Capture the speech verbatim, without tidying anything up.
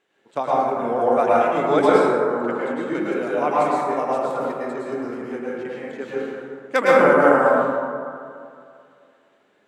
We'll talk more about English, because obviously a lot of stuff to get into the championship. Kevin,